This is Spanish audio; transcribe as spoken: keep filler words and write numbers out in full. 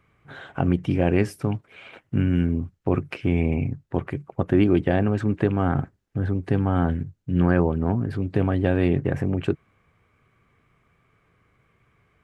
a mitigar esto, mm, porque, porque como te digo, ya no es un tema, no es un tema nuevo, ¿no? Es un tema ya de, de hace mucho